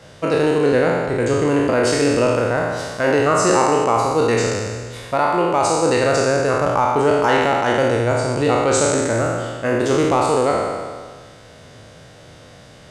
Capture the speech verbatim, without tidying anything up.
मिलेगा, ठीक है, जो कि मैंने प्राइवेसी के लिए ब्लॉक रखा है। एंड यहाँ से आप लोग पासवर्ड को देख सकते हैं। पर आप लोग पासवर्ड को देखना चाहते हैं तो यहाँ पर आपको जो है आई का आइकन देगा, सिंपली आपको इस पर क्लिक करना एंड जो भी पासवर्ड होगा